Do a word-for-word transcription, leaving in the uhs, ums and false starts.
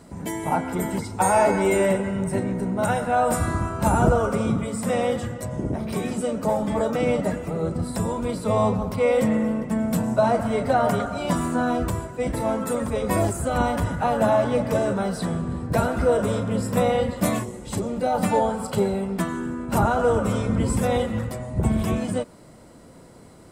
Paketisch Alien sind mais raus. Hallo Lieblingsmensch, nach Krisen Kompromiss, dann würdest du mich so kennen. Bei dir kann ich nicht sein, wir tun und wir sein, alleine gemeinsam. Danke Lieblingsmensch, schön, dass wir uns kennen. Hallo Lieblingsmensch, nach Krisen